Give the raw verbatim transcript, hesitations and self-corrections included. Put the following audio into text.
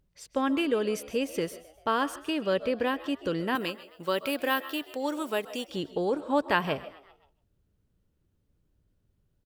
Spondylolisthesis पास के vertebra की तुलना में वर्टेब्रा के पूर्ववर्ती की ओर होता है।